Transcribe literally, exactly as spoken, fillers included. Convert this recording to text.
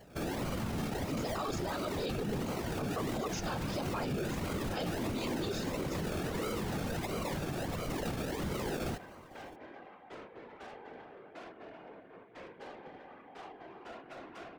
Diese Ausnahmeregelung vom Verbot staatlicher Beihilfen halten wir nicht.